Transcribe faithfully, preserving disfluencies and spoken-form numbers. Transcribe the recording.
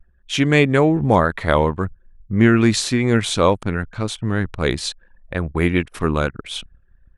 She made no remark, however, merely seating herself in her customary place and waited for letters.